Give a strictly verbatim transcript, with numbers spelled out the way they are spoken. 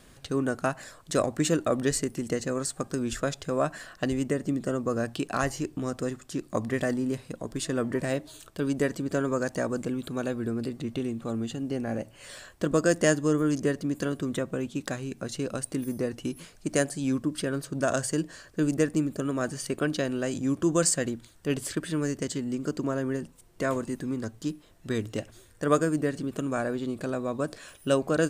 ठेवू नका. जे official updates येतील त्याच्यावरच फक्त विश्वास ठेवा. आणि विद्यार्थी मित्रांनो बघा की आज ही महत्त्वाची अपडेट आलेली आहे, ऑफिशियल अपडेट आहे. तर विद्यार्थी मित्रांनो बघा त्याबद्दल मी तुम्हाला व्हिडिओमध्ये डिटेल इन्फॉर्मेशन देणार आहे. तर बघा त्याचबरोबर विद्यार्थी मित्रांनो तुमच्यापैकी काही असे असतील विद्यार्थी की त्यांचं यूट्यूब चॅनलसुद्धा असेल. तर विद्यार्थी मित्रांनो माझं सेकंड चॅनल आहे यूट्यूबर्ससाठी, तर डिस्क्रिप्शनमध्ये त्याची लिंक तुम्हाला मिळेल, त्यावरती तुम्ही नक्की भेट द्या. तर बघा विद्यार्थी मित्रांनो बारावीच्या निकालाबाबत लवकरच